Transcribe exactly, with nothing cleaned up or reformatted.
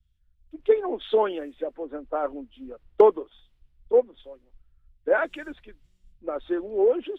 E quem não sonha em se aposentar um dia? Todos. Todos sonham. É aqueles que nasceram hoje